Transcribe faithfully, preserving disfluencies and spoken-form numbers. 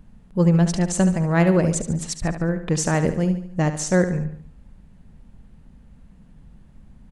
"Well, he must have something right away," said Missus Pepper decidedly. "That's certain."